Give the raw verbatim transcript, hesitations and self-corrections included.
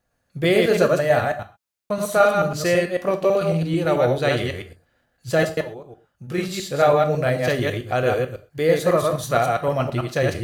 बे रोजाबनाया सरासनस्रा मोनसे प्र'ट'-हिन्दी रावाव जायो, जायखौ ब्रिज राव बुंनाय जायो आरो बे सरासनस्रा र'मान्टिक जायो।